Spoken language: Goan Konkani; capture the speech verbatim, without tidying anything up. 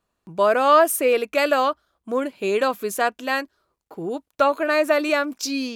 बरो सेल केलो म्हूण हेड ऑफिसांतल्यान खूब तोखणाय जाली आमची.